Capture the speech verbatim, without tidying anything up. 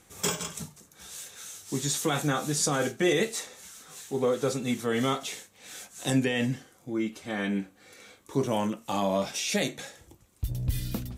We'll just flatten out this side a bit, although it doesn't need very much, and then we can put on our shape.